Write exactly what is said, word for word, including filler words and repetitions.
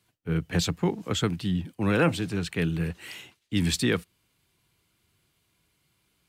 øh, passer på, og som de under alle omstændigheder skal øh, investere